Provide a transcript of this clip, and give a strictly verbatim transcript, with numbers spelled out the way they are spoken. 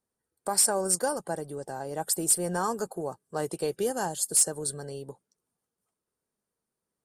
Pasaules gala pareģotāji rakstīs vienalga ko, lai tikai pievērstu sev uzmanību.